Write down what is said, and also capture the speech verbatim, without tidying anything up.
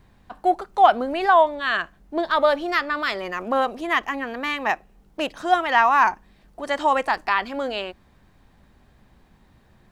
กูก็กดมึงไม่ลงอ่ะมึงเอาเบอร์พี่นัทมาใหม่เลยนะเบอร์พี่นัทอันนั้นแม่งแบบปิดเครื่องไปแล้วอ่ะกูจะโทรไปจัดการให้มึงเอง